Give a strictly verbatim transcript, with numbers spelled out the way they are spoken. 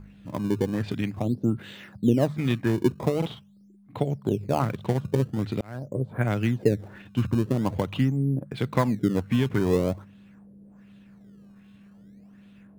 om det kan næste din fremtid. Men også et, et kort, kort svar, et kort spørgsmål til dig, også her, Rita. Du spillede sammen med Joaquin, så kom du med fire perioder.